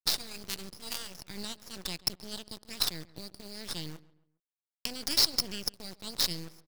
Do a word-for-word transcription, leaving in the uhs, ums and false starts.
ensuring that employees are not subject to political pressure or coercion. In addition to these core functions,